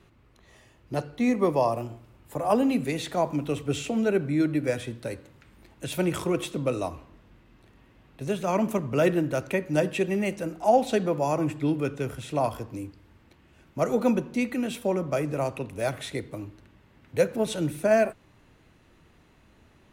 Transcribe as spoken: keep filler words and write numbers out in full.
Natuurbewaring, veral in die Weskaap met ons besondere biodiversiteit, is van die grootste belang. Dit is daarom verblydend dat Cape Nature nie net in al sy bewaringsdoelwitte geslaag het nie, maar ook 'n betekenisvolle bydra tot werkskepping, dikwels in ver